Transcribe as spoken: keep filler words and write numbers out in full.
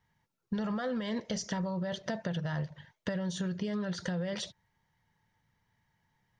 Normalment estava oberta per dalt, per on sortien els cabells.